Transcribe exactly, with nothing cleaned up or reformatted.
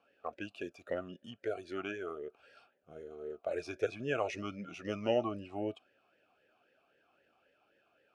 un pays qui a été quand même hyper isolé euh, euh, par les États-Unis. Alors je me, je me demande au niveau